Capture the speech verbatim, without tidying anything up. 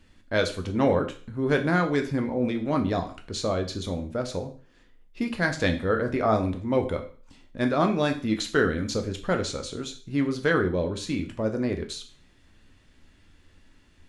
As for De Noort, who had now with him only one yacht besides his own vessel, he cast anchor at the island of Mocha, and unlike the experience of his predecessors, he was very well received by the natives.